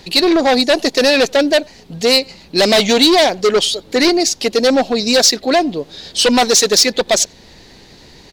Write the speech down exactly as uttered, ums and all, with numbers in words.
Quieren los habitantes tener el estándar de la mayoría de los trenes que tenemos hoy día circulando. Son más de setecientos pasajeros.